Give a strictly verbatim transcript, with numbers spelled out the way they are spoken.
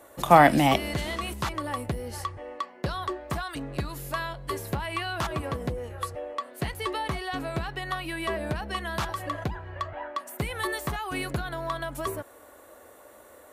card mat.